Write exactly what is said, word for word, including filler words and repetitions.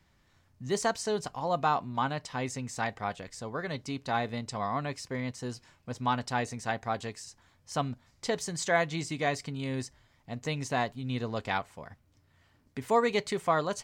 This episode's all about monetizing side projects, so we're going to deep dive into our own experiences with monetizing side projects, some tips and strategies you guys can use, and things that you need to look out for. Before we get too far, let's